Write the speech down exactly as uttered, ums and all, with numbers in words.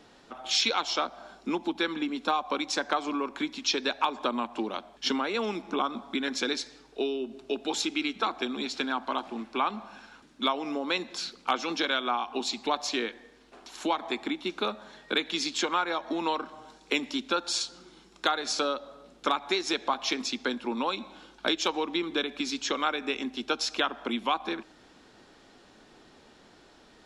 Și așa, nu putem limita apariția cazurilor critice de altă natură. Și mai e un plan, bineînțeles, o, o posibilitate, nu este neapărat un plan, la un moment ajungerea la o situație foarte critică, rechiziționarea unor entități care să trateze pacienții pentru noi. Aici vorbim de rechiziționare de entități chiar private,